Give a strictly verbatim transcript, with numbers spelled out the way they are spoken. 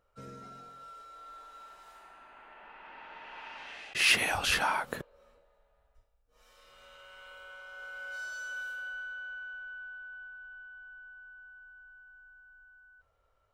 Shell shock.